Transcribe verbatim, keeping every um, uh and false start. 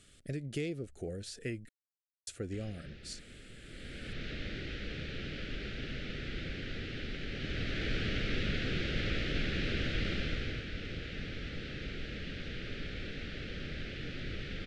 and it gave, of course, a for the arms.